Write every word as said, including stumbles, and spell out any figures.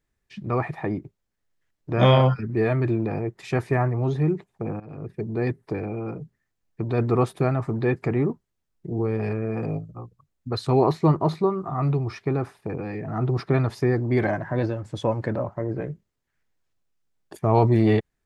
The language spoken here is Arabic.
ده واحد حقيقي. ده اه. بيعمل اكتشاف يعني مذهل في في بداية في بداية دراسته يعني وفي بداية كاريره. و بس هو أصلا أصلا عنده مشكلة في يعني عنده مشكلة نفسية كبيرة، يعني حاجة زي انفصام كده أو حاجة زي. فهو